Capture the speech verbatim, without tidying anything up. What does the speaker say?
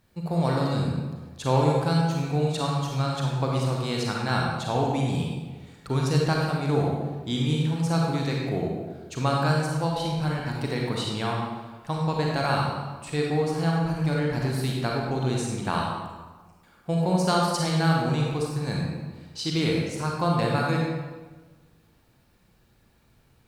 홍콩 언론은 저우육한 중공 전 중앙정법위서기의 장남 저우빈이 돈 세탁 혐의로 이미 형사 구류됐고 조만간 사법심판을 받게 될 것이며 형법에 따라 최고 사형 판결을 받을 수 있다고 보도했습니다. 홍콩 사우스 차이나 모닝포스트는 십일 사건 내막을